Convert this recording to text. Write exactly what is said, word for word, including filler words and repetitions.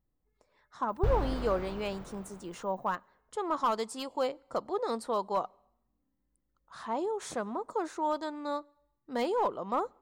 好不容易有人愿意听自己说话，这么好的机会可不能错过。还有什么可说的呢？没有了吗？